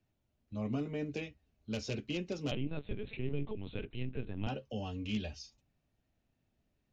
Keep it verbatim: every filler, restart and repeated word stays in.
Normalmente, las serpientes marinas se describen como serpientes de mar o anguilas.